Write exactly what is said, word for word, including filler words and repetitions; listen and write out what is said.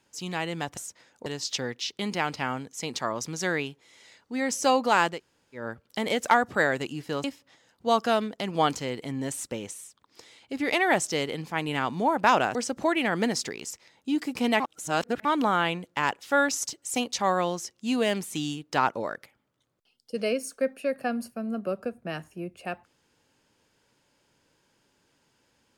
United Methodist Church in downtown Saint Charles, Missouri. We are so glad that you're here, and it's our prayer that you feel safe, welcome, and wanted in this space. If you're interested in finding out more about us or supporting our ministries, you can connect with us online at first st charles u m c dot org. Today's scripture comes from the book of Matthew, chapter